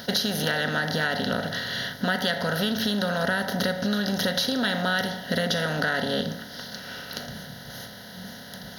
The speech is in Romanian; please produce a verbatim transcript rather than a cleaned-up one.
decizii ale maghiarilor, Matia Corvin fiind onorat drept unul dintre cei mai mari regi ai Ungariei.